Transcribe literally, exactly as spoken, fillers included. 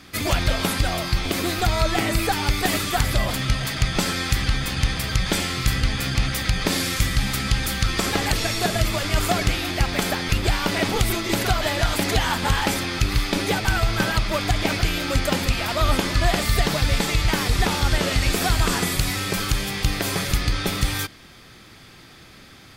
Muertos no, no les hacen caso. Al aspecto del sueño jodí la pesadilla, me puse un disco de los Clash. Llamaron a la puerta y abrí muy confiado. Este fue mi final, no me veréis jamás.